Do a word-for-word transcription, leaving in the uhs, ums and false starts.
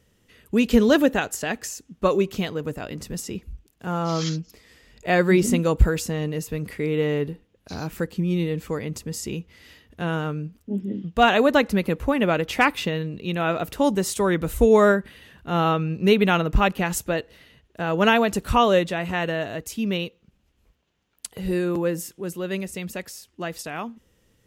we can live without sex, but we can't live without intimacy. Um, every mm-hmm. single person has been created uh, for communion and for intimacy. Um, mm-hmm. But I would like to make a point about attraction. You know, I've, I've told this story before, um, maybe not on the podcast, but uh, when I went to college, I had a, a teammate who was, was living a same-sex lifestyle.